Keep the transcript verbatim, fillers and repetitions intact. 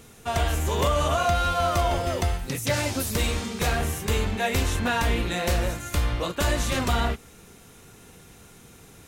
Nes jeigu sninga, sninga iš meilės, balta žiema.